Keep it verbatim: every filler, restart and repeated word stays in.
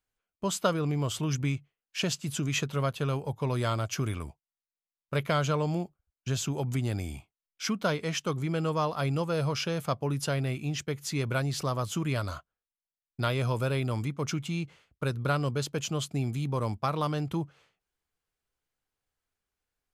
Postavil mimo služby šesticu vyšetrovateľov okolo Jána Čurilu. Prekážalo mu, že sú obvinení. Šutaj Eštok vymenoval aj nového šéfa policajnej inšpekcie Branislava Dzuriana. Na jeho verejnom vypočutí pred Brano bezpečnostným výborom parlamentu